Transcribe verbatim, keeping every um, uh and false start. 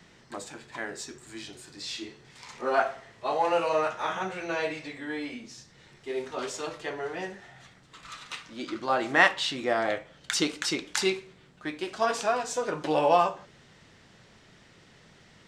Must have parent supervision for this shit. Alright, I want it on one hundred eighty degrees. Getting closer, cameraman. You get your bloody match, you go tick, tick, tick. Quick, get closer, it's not going to blow up.